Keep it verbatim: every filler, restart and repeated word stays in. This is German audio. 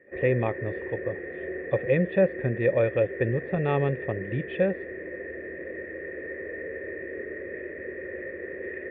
J-Magnus-Gruppe. Auf Aimchess könnt ihr eure Benutzernamen von Lichess